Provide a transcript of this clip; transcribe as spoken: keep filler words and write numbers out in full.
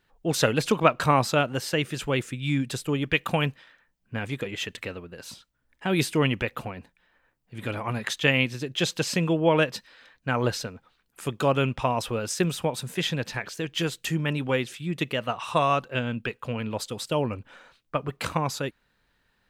Also, let's talk about Casa, the safest way for you to store your Bitcoin. Now, have you got your shit together with this? How are you storing your Bitcoin? Have you got it on an exchange? Is it just a single wallet? Now, listen, forgotten passwords, SIM swaps, and phishing attacks, there are just too many ways for you to get that hard-earned Bitcoin lost or stolen. But with Casa,